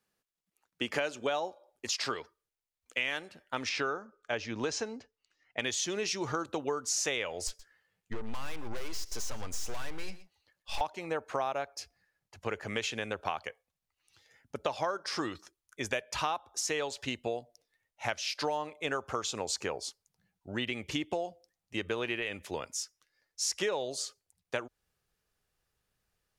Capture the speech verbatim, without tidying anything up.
Because, well, it's true. And I'm sure as you listened, and as soon as you heard the word sales, your mind raced to someone slimy, hawking their product to put a commission in their pocket. But the hard truth is that top salespeople have strong interpersonal skills, reading people, the ability to influence, skills that